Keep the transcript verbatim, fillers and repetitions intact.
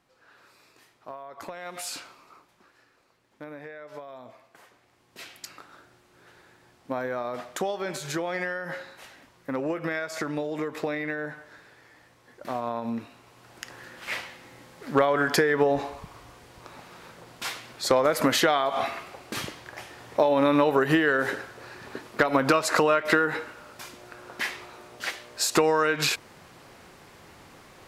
uh, clamps. Then I have uh, my uh, twelve inch joiner and a Woodmaster molder planer, um, router table. So that's my shop. Oh, and then over here, got my dust collector, storage.